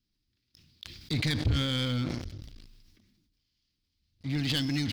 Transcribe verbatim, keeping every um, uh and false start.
Ik heb, uh, jullie zijn benieuwd